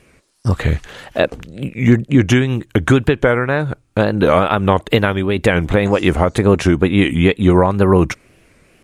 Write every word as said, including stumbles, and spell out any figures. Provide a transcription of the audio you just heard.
Okay. Uh, you're you're doing a good bit better now, and I'm not in any way downplaying what you've had to go through, but you, you you're on the road